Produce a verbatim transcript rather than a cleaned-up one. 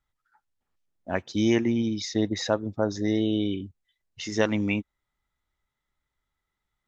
Aqui eles, eles sabem fazer esses alimentos.